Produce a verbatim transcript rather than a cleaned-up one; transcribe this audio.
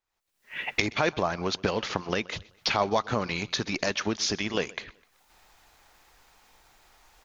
A pipeline was built from Lake Tawakoni to the Edgewood City Lake.